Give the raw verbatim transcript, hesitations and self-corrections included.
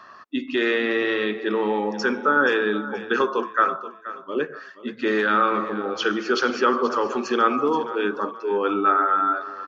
y que, que lo ostenta el complejo Torcal, ¿vale? Y que ha, como servicio esencial pues, ha estado funcionando eh, tanto en la